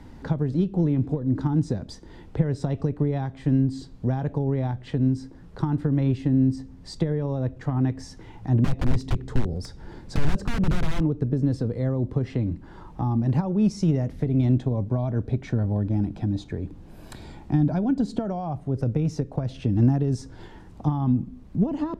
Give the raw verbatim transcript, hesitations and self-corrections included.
covers equally important concepts: pericyclic reactions, radical reactions, conformations, stereoelectronics, and mechanistic tools. So let's go ahead and get on with the business of arrow pushing um, and how we see that fitting into a broader picture of organic chemistry. And I want to start off with a basic question, and that is, um, what happens